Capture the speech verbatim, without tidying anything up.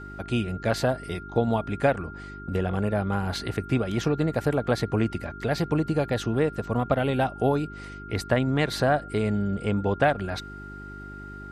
aquí en casa eh, cómo aplicarlo de la manera más efectiva, y eso lo tiene que hacer la clase política, clase política que a su vez de forma paralela hoy está inmersa en, en votar las